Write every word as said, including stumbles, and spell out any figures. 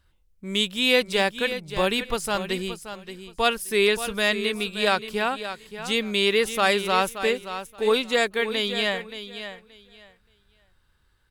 मिगी एह् जैकट बड़ी पसंद ही पर सेल्समैन ने मिगी आखेआ जे मेरे साइज़ आस्तै कोई जैकट नेईं ऐ।